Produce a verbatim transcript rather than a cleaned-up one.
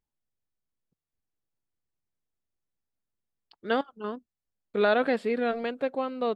No, no. Claro que sí, realmente cuando